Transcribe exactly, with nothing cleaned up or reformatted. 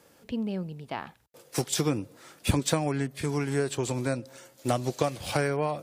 내용입니다. 북측은 평창올림픽을 위해 조성된 남북 간 화해와